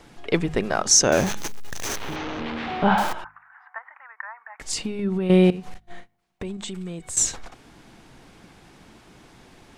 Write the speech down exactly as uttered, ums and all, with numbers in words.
everything now, so uh, basically we're going back to where Benji met